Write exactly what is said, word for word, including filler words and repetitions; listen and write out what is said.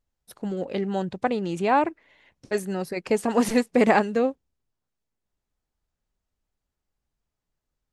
como el monto para iniciar, pues no sé qué estamos esperando.